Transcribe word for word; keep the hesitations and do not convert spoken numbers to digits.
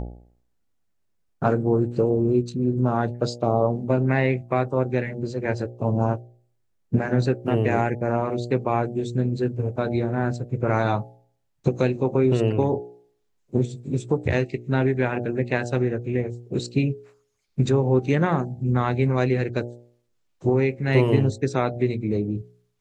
अरे वही तो, ये चीज मैं आज पछता रहा हूँ। पर मैं एक बात और गारंटी से कह सकता हूँ यार, मैंने उसे इतना हम्म। प्यार करा और उसके बाद भी उसने मुझे धोखा दिया ना, ऐसा ठुकराया। तो कल को कोई उसको, हम्म। उस उसको क्या, कितना भी प्यार कर ले, कैसा भी रख ले, उसकी जो होती है ना नागिन वाली हरकत, वो एक ना एक दिन हम्म। उसके साथ भी निकलेगी।